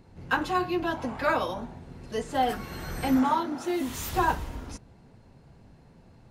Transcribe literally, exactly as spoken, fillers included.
I'm talking about the girl that said, and Mom said stop.